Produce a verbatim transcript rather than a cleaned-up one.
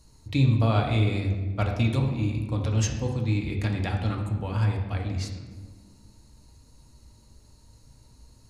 Timba e partido y contanos un poco de candidato en Cuba y el país.